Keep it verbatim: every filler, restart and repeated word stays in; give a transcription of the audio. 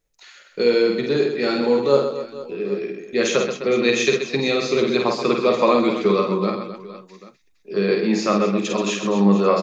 Ee, bir de yani orada e, yaşattıkları dehşetin yanı sıra bir de hastalıklar falan götürüyorlar burada. Ee, insanların hiç alışkın olmadığı